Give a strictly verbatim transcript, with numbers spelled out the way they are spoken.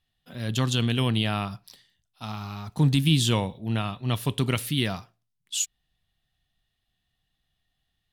eh, Giorgia Meloni ha, ha condiviso una, una fotografia